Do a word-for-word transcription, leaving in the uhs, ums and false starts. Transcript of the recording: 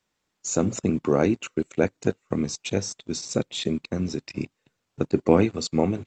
Something bright reflected from his chest with such intensity that the boy was momentarily